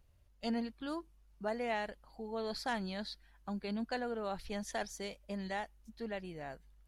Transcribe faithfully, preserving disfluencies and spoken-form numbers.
En el club balear jugó dos años, aunque nunca logró afianzarse en la titularidad.